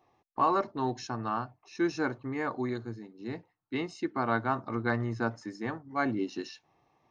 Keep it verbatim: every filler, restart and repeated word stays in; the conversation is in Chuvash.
Палӑртнӑ укҫана ҫу ҫӗртме уйӑхӗсенче пенси паракан организацисем валеҫҫӗҫ.